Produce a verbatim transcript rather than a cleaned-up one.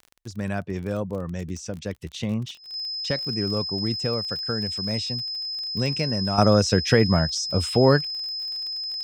may not be available or may be subject to change. Check with your local retailer for current information. Lincoln and Nautilus are trademarks of Ford.